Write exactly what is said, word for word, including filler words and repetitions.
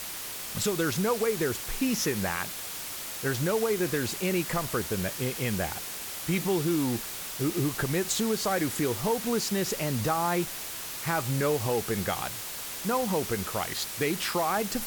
So there's no way there's peace in that. There's no way that there's any comfort in that. People who, who, who commit suicide, who feel hopelessness and die, have no hope in God. No hope in Christ. They tried to